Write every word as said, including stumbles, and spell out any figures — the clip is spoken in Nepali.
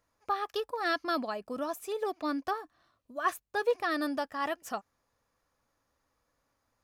पाकेको आँपमा भएको रसिलोपन त वास्तविक आनन्दकारक छ।